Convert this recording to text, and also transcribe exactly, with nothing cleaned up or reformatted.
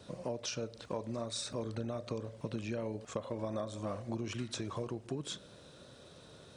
Odszedł od nas ordynator oddziału, fachowa nazwa gruźlicy i chorób płuc.